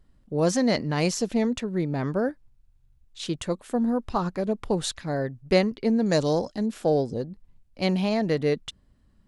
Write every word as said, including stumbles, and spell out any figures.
Wasn't it nice of him to remember? She took from her pocket a postcard, bent in the middle and folded, and handed it